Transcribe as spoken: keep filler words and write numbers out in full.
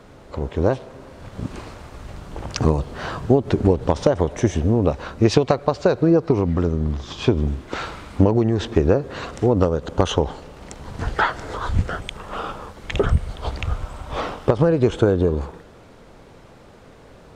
Круто, да? Вот. Вот, вот, поставь вот чуть-чуть, ну да. Если вот так поставить, ну я тоже, блин, все, могу не успеть, да? Вот, давай, пошел. Посмотрите, что я делаю.